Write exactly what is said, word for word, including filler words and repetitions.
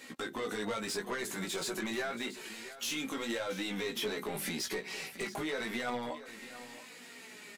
Per quello che riguarda i sequestri, diciassette miliardi, cinque miliardi invece le confische. E qui arriviamo